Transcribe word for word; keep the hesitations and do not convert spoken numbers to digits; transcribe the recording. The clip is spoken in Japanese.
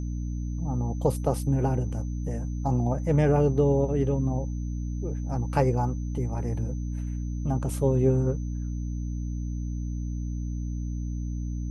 あの、コスタスメラルダって、あの、エメラルド色の、うあの、海岸って言われる、なんかそういう